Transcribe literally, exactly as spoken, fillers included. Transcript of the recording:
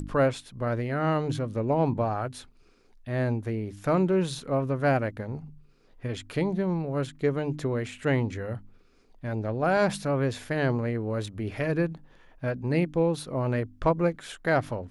pressed by the arms of the Lombards and the thunders of the Vatican, his kingdom was given to a stranger, and the last of his family was beheaded at Naples on a public scaffold.